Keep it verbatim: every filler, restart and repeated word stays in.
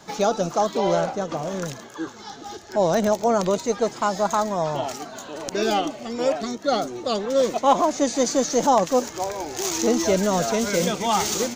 调整高度啊，这样搞。哦，迄香港人无食过汤个香哦。对啊，汤个汤个，汤个。哦好，谢谢谢谢，好，哥。钱钱哦，钱钱。